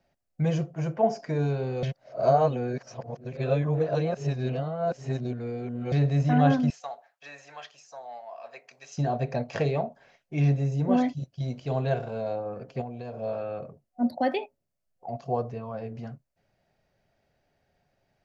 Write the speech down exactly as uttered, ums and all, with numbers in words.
Mais je je pense que ah le de la l'auvergnat, c'est de l'Ain, c'est de le le j'ai des images qui Ah! sont j'ai des images qui sont avec dessinées avec un crayon et j'ai des images Ouais. qui qui qui ont l'air, heu, qui ont l'air, heu, En trois D? en trois D, ouais, bien.